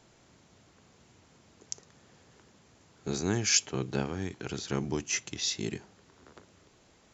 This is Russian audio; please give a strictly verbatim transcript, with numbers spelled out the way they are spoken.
знаешь что давай разработчики сири